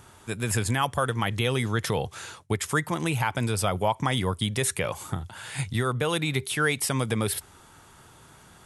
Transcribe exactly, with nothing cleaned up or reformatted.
This is now part of my daily ritual, which frequently happens as I walk my Yorkie disco. Your ability to curate some of the most